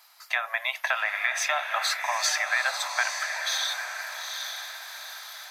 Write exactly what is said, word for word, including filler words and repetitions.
que administra la Iglesia los considera superfluos.